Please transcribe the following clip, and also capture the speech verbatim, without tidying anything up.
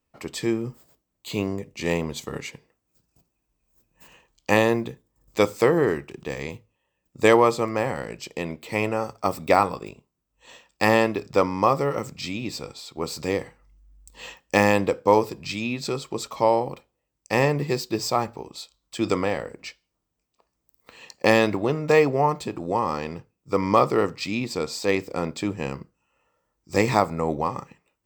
Chapter two, King James Version. And the third day there was a marriage in Cana of Galilee, and the mother of Jesus was there. And both Jesus was called, and his disciples, to the marriage. And when they wanted wine, the mother of Jesus saith unto him, They have no wine.